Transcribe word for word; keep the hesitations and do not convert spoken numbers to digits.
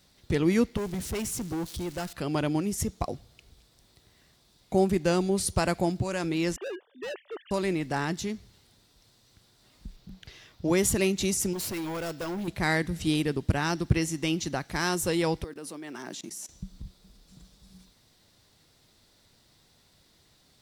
pelo YouTube e Facebook da Câmara Municipal. Convidamos para compor a mesa desta solenidade o excelentíssimo senhor Adão Ricardo Vieira do Prado, presidente da Casa e autor das homenagens.